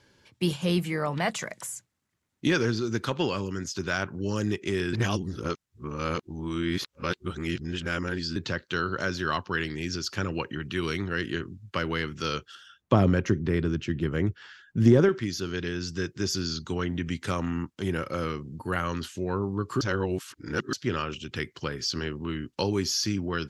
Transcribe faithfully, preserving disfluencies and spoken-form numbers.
behavioral metrics. Yeah, there's a couple elements to that. One is now uh, we detector as you're operating these is kind of what you're doing, right? You're, by way of the biometric data that you're giving. The other piece of it is that this is going to become, you know, uh, grounds for recruitment espionage to take place. I mean, we always see where